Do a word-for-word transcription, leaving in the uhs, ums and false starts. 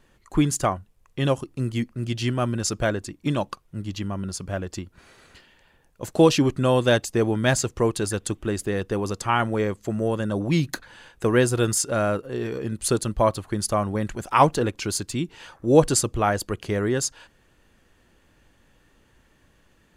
Queenstown, Enoch Ngijima Municipality, Enoch Ngijima Municipality. Of course, you would know that there were massive protests that took place there. There was a time where for more than a week, the residents uh, in certain parts of Queenstown went without electricity. Water supply is precarious.